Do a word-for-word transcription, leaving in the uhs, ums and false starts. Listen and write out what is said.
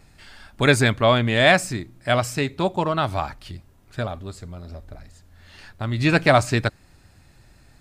Por exemplo, a O M S, ela aceitou Coronavac, sei lá, duas semanas atrás. Na medida que ela aceita